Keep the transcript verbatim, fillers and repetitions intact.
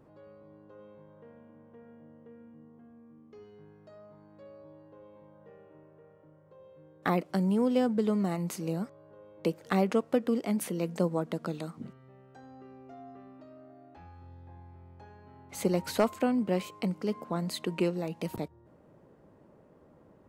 Add a new layer below man's layer. Take eyedropper tool and select the watercolor. Select soft round brush and click once to give light effect.